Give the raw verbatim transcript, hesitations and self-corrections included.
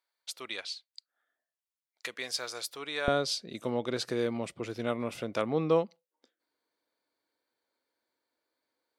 Asturias. ¿Qué piensas de Asturias y cómo crees que debemos posicionarnos frente al mundo?